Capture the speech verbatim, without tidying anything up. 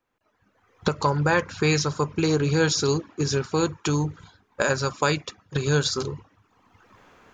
The combat phase of a play rehearsal is referred to as a fight rehearsal.